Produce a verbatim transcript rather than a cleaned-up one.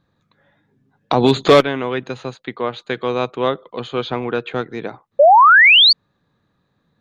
Abuztuaren hogeita zazpiko asteko datuak oso esanguratsuak dira.